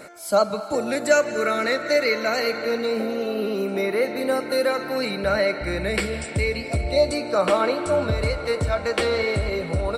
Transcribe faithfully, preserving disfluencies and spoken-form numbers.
सब भुल जा पुराने तेरे लायक नहीं, मेरे बिना तेरा कोई नायक नहीं। तेरी अगे दी कहानी तू मेरे ते छड्ड दे, हुण